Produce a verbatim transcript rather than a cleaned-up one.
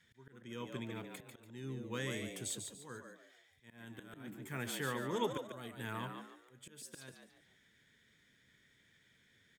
we're going to be opening up a new way to support. And uh, I can kind of share a little bit right now, but just that